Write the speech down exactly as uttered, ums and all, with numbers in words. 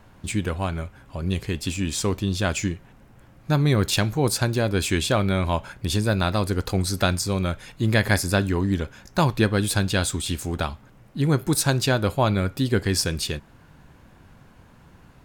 去的话呢，哦，你也可以继续收听下去。那没有强迫参加的学校呢，哦，你现在拿到这个通知单之后呢，应该开始在犹豫了，到底要不要去参加暑期辅导？因为不参加的话呢，第一个可以省钱，